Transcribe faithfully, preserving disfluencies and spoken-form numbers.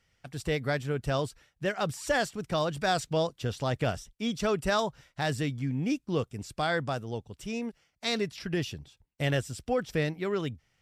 have to stay at Graduate Hotels. They're obsessed with college basketball, just like us. Each hotel has a unique look inspired by the local team and its traditions. And as a sports fan, you'll really